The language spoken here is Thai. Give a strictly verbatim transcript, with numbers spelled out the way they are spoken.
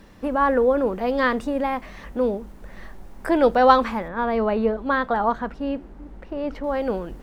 ที่บ้านรู้ว่าหนูได้งานที่แรกหนูคือหนูไปวางแผนอะไรไว้เยอะมากแล้วอะค่ะพี่พี่ช่วยหนู